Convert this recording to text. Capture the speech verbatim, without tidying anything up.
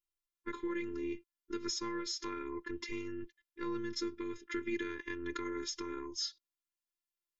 Accordingly, the Vasara style contained elements of both Dravida and Nagara styles.